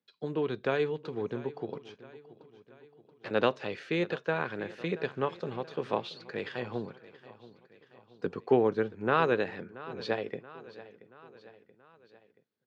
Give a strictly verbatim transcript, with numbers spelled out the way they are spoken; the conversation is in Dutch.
om door de duivel te worden bekoord. En nadat hij veertig dagen en veertig nachten had gevast, kreeg hij honger. De bekoorder naderde hem en zeide: